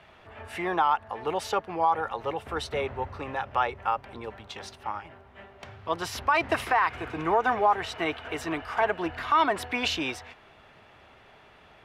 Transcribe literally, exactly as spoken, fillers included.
Fear not, a little soap and water, a little first aid will clean that bite up and you'll be just fine. Well, despite the fact that the northern water snake is an incredibly common species,